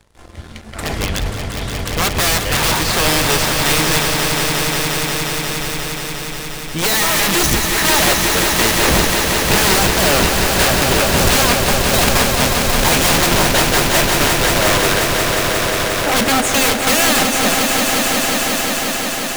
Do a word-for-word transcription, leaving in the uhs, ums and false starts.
Look at and let me show you this amazing. Yeah, this is cut. I can see it too.